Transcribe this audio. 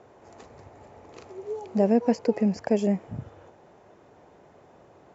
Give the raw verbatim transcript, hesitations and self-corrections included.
давай поступим скажи